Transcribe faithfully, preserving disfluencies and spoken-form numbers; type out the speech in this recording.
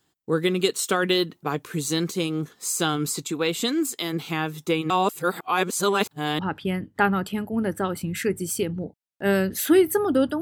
We're going to get started by presenting some situations and have Dana author I select 画片大闹天宫的造型设计谢幕。呃，所以这么多东